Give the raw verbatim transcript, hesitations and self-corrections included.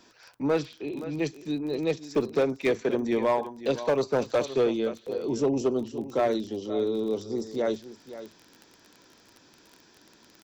Mas, mas neste, neste certame, que é a Feira Medieval, a restauração está cheia, os alojamentos locais, as residenciais